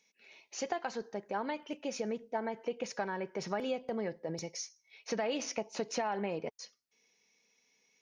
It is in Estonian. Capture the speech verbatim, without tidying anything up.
Seda kasutati ametlikes ja mitteametlikes kanalites valijate mõjutamiseks, seda eeskätt sotsiaalmeedias.